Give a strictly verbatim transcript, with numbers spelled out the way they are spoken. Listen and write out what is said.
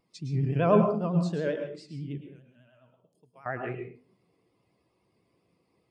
Ik zie rouwkransen, ik zie uh, opgebaarde